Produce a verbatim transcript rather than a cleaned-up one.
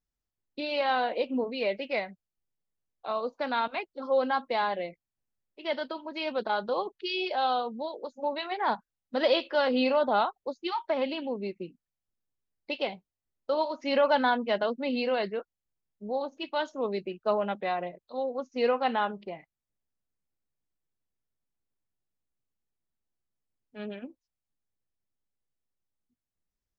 कि अ, एक मूवी है, ठीक है। अ, उसका नाम है हो ना प्यार है। ठीक है, तो तुम मुझे ये बता दो कि अ, वो उस मूवी में ना, मतलब एक हीरो था, उसकी वो पहली मूवी थी। ठीक है, तो उस हीरो का नाम क्या था, उसमें हीरो है जो, वो उसकी फर्स्ट मूवी थी कहो ना प्यार है, तो उस हीरो का नाम क्या है? हम्म।